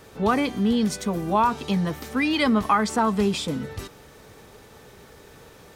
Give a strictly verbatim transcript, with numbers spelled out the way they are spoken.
what it means to walk in the freedom of our salvation.